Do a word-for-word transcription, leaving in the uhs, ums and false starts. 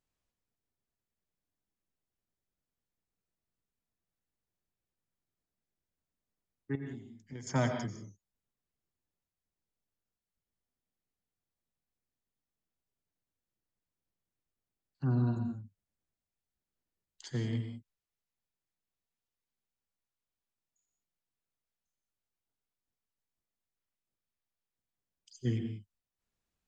Sí, exacto. Mm, sí, sí.